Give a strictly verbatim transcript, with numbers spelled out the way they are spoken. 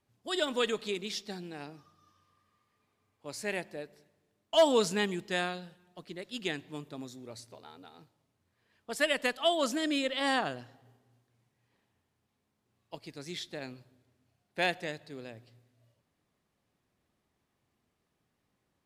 Hogyan vagyok én Istennel? Ha a szeretet ahhoz nem jut el, akinek igent mondtam az úrasztalánál. Ha a szeretet ahhoz nem ér el, akit az Isten feltehetőleg